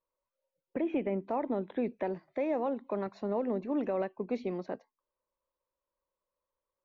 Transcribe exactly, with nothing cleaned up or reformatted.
President Arnold Rüütel, teie valdkonnaks on olnud julgeoleku küsimused.